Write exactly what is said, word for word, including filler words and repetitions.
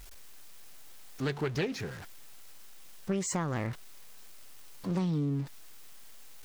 Liquidator. Reseller. Lien.